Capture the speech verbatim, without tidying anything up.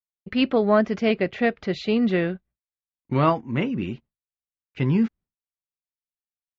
People want to take a trip to Hsinchu. Well, maybe. Can you